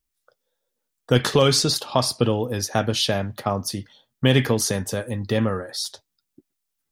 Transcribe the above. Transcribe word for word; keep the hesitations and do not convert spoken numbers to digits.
The closest hospital is Habersham County Medical Center in Demarest.